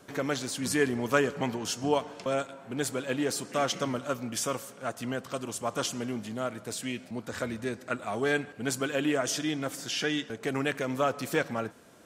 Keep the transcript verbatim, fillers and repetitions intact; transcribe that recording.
كمجلس وزاري مضيق منذ أسبوع، وبالنسبة للآلية ستة عشر تم الأذن بصرف اعتماد قدره سبعة عشر مليون دينار لتسوية متخلدات الأعوان. بالنسبة للآلية عشرين نفس الشيء، كان هناك إمضاء اتفاق مع